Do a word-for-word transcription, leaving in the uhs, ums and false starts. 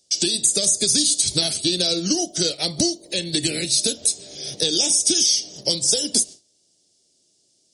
Stets das Gesicht nach jener Luke am Bugende gerichtet, elastisch und selbst